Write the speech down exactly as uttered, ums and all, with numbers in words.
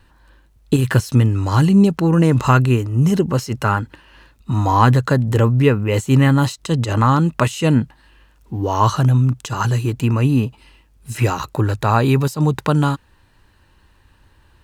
एकस्मिन् मालिन्यपूर्णे भागे निर्वसितान् मादकद्रव्यव्यसनिनश्च जनान् पश्यन् वाहनं चालयति मयि व्याकुलता एव समुत्पन्ना।